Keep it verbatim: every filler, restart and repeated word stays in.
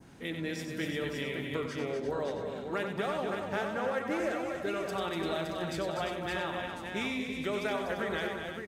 In this video game virtual world, Rendon had no idea that Otani left until right now. He goes out every night.